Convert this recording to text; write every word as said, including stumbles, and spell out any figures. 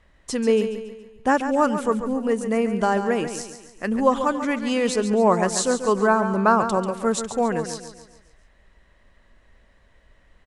To me, that one from whom is named thy race, and who a hundred years and more has circled round the mount on the first cornice,